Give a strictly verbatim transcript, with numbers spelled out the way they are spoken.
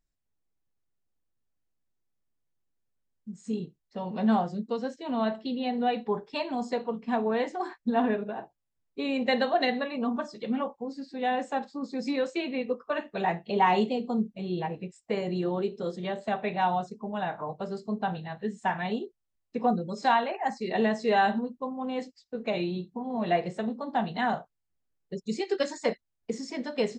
Sí, son, no, son cosas que uno va adquiriendo ahí. ¿Por qué? No sé por qué hago eso, la verdad. Y intento ponérmelo y no, pues ya me lo puse, eso ya debe estar sucio, sí o sí. Digo que con el, la- el aire, con el aire exterior y todo eso ya se ha pegado así como la ropa, esos contaminantes están ahí. Que cuando uno sale a, ciudad, a la ciudad es muy común eso, pues, porque ahí como el aire está muy contaminado. Pues yo siento que eso se, eso siento que eso